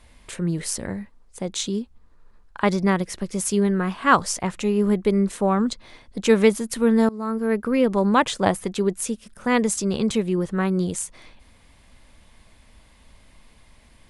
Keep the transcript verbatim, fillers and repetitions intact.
"From you, sir," said she. "I did not expect to see you in my house after you had been informed that your visits were no longer agreeable, much less that you would seek a clandestine interview with my niece."